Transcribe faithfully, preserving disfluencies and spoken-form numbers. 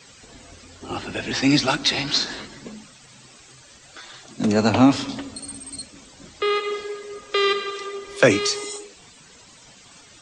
Half of everything is luck, James. And the other half? Fate.